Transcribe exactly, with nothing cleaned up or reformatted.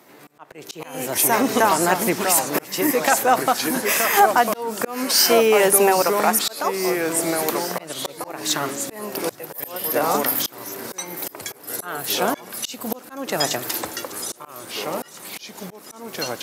Apreciază. Exact, da. N-ar trebui să aprecieze cafeaua. Adăugăm și zmeură proaspătă. Și zmeură pentru decor, așa. Pentru decor, da. Așa. Și cu borcanul ce facem? Așa. Și cu borcanul ce facem?